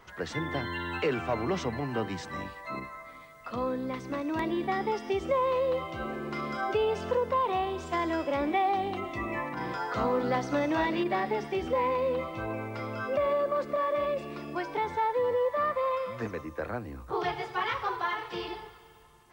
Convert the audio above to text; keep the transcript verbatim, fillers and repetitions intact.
Presenta El fabuloso mundo Disney. Con las manualidades Disney disfrutaréis a lo grande. Con las manualidades Disney demostraréis vuestras habilidades. De Mediterráneo. Juguetes para compartir.